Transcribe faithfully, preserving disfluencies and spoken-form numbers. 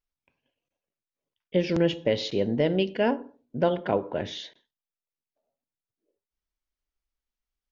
És una espècie endèmica del Caucas.